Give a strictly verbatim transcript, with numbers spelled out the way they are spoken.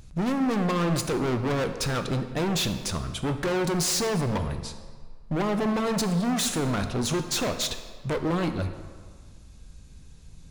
The only mines that were worked out in ancient times were gold and silver mines, while the mines of useful metals were touched, but lightly.